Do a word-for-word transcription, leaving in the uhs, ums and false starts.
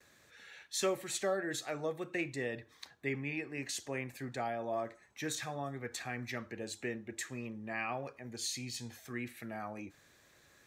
So for starters, I love what they did. They immediately explained through dialogue just how long of a time jump it has been between now and the season three finale.